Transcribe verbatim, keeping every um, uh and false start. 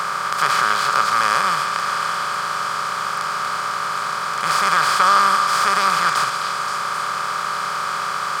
fishers of men. You see, there's some sitting here today